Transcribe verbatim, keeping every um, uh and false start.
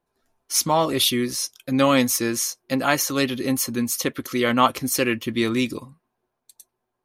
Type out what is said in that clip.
Small issues, annoyances, and isolated incidents typically are not considered to be illegal.